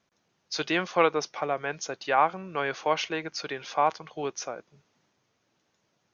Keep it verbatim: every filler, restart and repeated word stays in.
Zudem fordert das Parlament seit Jahren neue Vorschläge zu den Fahrt- und Ruhezeiten.